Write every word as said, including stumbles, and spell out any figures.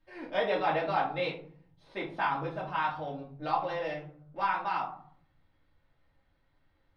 เอ้ยเดี๋ยวก่อนเดี๋ยวก่อนนี่สิบสามพฤษภาคมล็อกเลยเลยว่างเปล่า